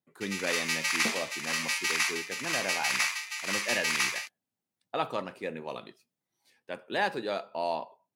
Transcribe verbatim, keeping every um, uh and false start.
könyveljen nekik, valaki megmasszírozza őket, nem erre vágynak, hanem az eredményre. El akarnak érni valamit. Tehát lehet, hogy a, a